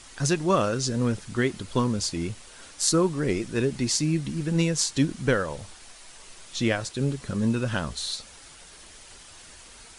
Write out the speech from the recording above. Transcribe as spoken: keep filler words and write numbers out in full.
As it was, and with great diplomacy, so great that it deceived even the astute Beryl, she asked him to come into the house.